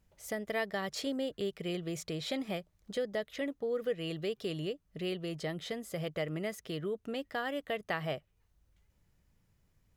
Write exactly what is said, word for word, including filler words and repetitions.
संतरागाछी में एक railway station है जो दक्षिण पूर्व रेलवे के लिए रेलवे जंक्शन सह टर्मिनस के रूप में कार्य करता है।